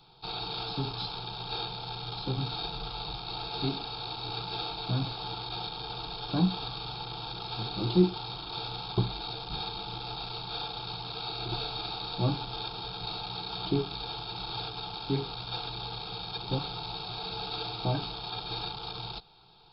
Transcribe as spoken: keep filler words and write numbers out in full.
six, seven, eight, nine, ten. Okay. One, two, three, four, five.